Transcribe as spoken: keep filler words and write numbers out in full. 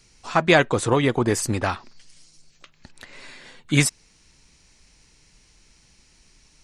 합의할 것으로 예고됐습니다. 이